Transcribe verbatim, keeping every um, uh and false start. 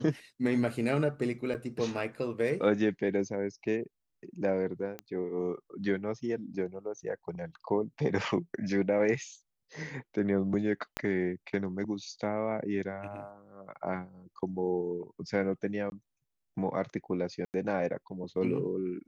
Me imaginaba una película tipo Michael Bay. Oye, pero ¿sabes qué? La verdad, yo, yo no hacía, yo no lo hacía con alcohol, pero yo una vez tenía un muñeco que, que no me gustaba y era Ujú. ah, como, o sea, no tenía como articulación de nada, era como Ujú. solo el-